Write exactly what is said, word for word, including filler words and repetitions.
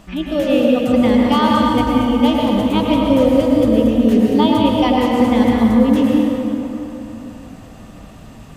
ให้ตัวเองลงสนามเก้าสิบนาทีได้ผมแค่เป็นตัวเลือกหนึ่งในทีมไล่เรียนการลงสนามของมุ้ยนิ